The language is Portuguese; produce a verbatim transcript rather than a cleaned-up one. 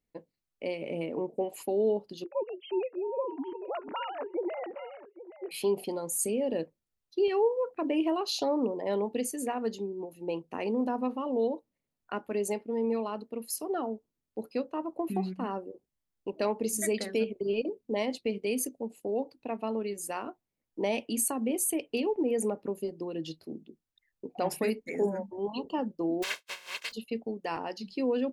eh eh, um conforto de enfim, financeira, que eu acabei relaxando, né, eu não precisava de me movimentar e não dava valor a, por exemplo, no meu lado profissional, porque eu estava Uhum. confortável. Então eu Com precisei de certeza. perder, né, de perder esse conforto para valorizar, né, e saber ser eu mesma a provedora de tudo. Com Então foi com certeza. muita dor, dificuldade, que hoje eu